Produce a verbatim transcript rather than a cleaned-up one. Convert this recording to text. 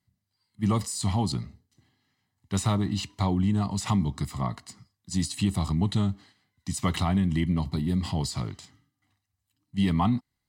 Wie läuft's zu Hause? Das habe ich Paulina aus Hamburg gefragt. Sie ist vierfache Mutter, die zwei Kleinen leben noch bei ihrem Haushalt. Wie ihr Mann